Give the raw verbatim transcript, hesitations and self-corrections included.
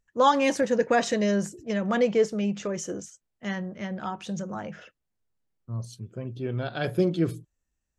long answer to the question is, you know, money gives me choices and, and options in life. Awesome. Thank you. And I think you've